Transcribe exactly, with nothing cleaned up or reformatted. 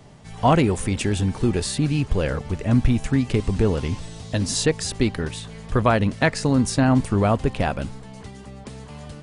Audio features include a C D player with M P three capability and six speakers, providing excellent sound throughout the cabin.